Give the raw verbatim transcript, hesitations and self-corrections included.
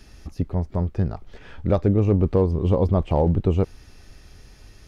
Konstantyna. Dlatego, żeby to, że oznaczałoby to, że